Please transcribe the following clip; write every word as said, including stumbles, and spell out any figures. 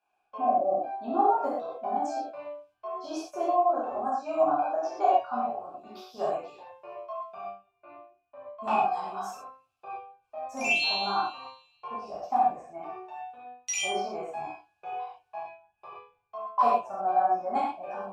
もう今までと同じ、実質今までと同じような形で韓国に行き来ができるようになります。ついにこんな時が来たんですね。嬉しいですね。はい、そんな感じでね、